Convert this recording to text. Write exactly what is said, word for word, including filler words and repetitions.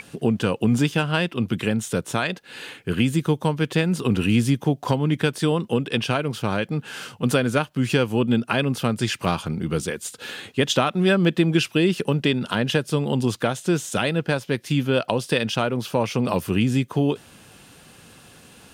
unter Unsicherheit und begrenzter Zeit, Risikokompetenz und Risikokommunikation und Entscheidungsverhalten. Und seine Sachbücher wurden in einundzwanzig Sprachen übersetzt. Jetzt starten wir mit dem Gespräch und den Einschätzungen unseres Gastes, seine Perspektive aus der Entscheidungsforschung auf Risiko.